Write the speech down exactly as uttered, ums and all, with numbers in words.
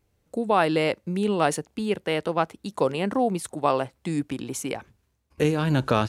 kuvailee, millaiset piirteet ovat ikonien ruumiskuvalle tyypillisiä. Ei ainakaan